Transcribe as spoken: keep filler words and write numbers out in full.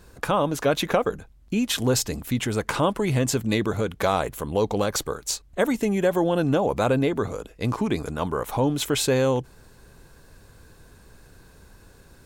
Com has got you covered. Each listing features a comprehensive neighborhood guide from local experts. Everything you'd ever want to know about a neighborhood, including the number of homes for sale,